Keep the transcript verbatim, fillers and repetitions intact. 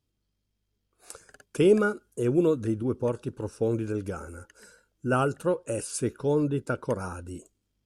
Tema è uno dei due porti profondi del Ghana, l'altro è Sekondi-Takoradi.